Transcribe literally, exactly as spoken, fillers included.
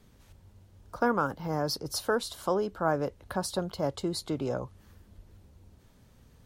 Claremont has its first fully private custom tattoo studio.